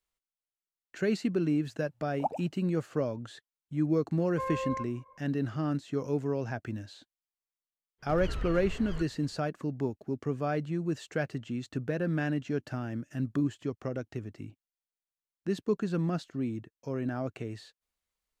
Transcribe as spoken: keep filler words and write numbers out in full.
Tracy believes that by eating your frogs, you work more efficiently and enhance your overall happiness. Our exploration of this insightful book will provide you with strategies to better manage your time and boost your productivity. This book is a must-read, or in our case,